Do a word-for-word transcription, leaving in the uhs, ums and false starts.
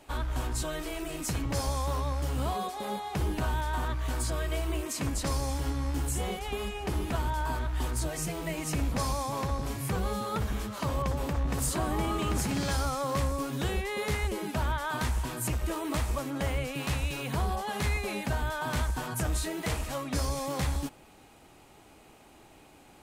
在你面前惶恐吧，在你面前從整吧，在聖地前狂呼號，在你面前留戀吧，直到密雲離開吧，就算地球用。